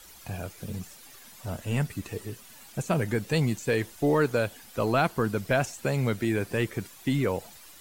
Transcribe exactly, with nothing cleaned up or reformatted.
to have things uh, amputated. That's not a good thing. You'd say for the, the leper, the best thing would be that they could feel